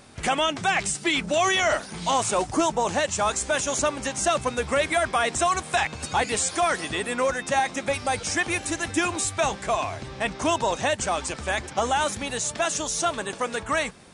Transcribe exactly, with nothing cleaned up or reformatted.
Come on back, Speed Warrior! Also, Quillbolt Hedgehog special summons itself from the graveyard by its own effect. I discarded it in order to activate my Tribute to the Doom spell card. And Quillbolt Hedgehog's effect allows me to special summon it from the grave...